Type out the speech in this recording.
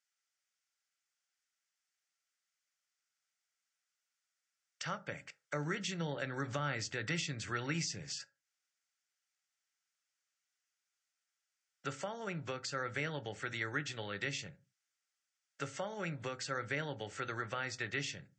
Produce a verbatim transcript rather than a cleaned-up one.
Topic: Original and Revised Editions releases. The following books are available for the original edition. The following books are available for the revised edition.